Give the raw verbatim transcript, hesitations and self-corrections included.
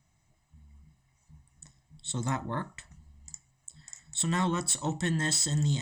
So that worked. So now let's open this in the